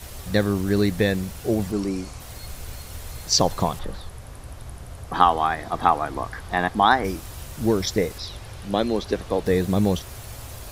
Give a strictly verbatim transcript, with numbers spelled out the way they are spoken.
never really been overly self-conscious how I of how I look. And at my worst days, my most difficult days, my most